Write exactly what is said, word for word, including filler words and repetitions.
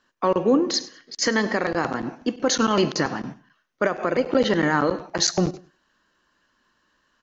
Alguns se n'encarregaven i personalitzaven, però per regla general es compraven.